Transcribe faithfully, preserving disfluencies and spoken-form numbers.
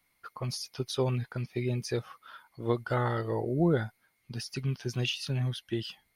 конституционных конференциях в Гаароуэ достигнуты значительные успехи.